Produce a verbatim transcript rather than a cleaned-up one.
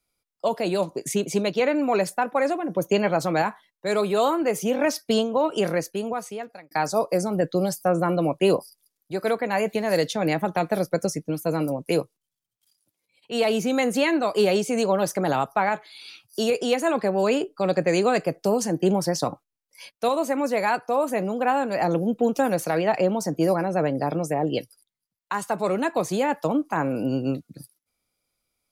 ok, yo, si, si me quieren molestar por eso, bueno, pues tienes razón, ¿verdad? Pero yo donde sí respingo y respingo así al trancazo es donde tú no estás dando motivo. Yo creo que nadie tiene derecho a venir a faltarte respeto si tú no estás dando motivo. Y ahí sí me enciendo y ahí sí digo, no, es que me la va a pagar. Y, y es a lo que voy con lo que te digo de que todos sentimos eso. Todos hemos llegado, todos en un grado, en algún punto de nuestra vida hemos sentido ganas de vengarnos de alguien. Hasta por una cosilla tonta.